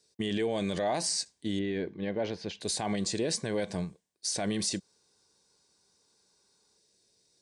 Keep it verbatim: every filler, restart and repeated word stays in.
миллион раз, и мне кажется, что самое интересное в этом самим себе